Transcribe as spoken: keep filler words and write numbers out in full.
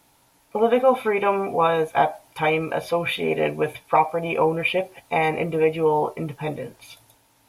Political freedom was at the time associated with property ownership and individual independence.